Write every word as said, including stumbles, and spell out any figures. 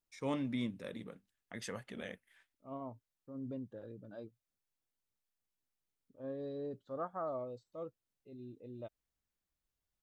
شون بين تقريبا، حاجه شبه كده يعني. اه، شون بين تقريبا، ايوه. آه، بصراحة ستارك،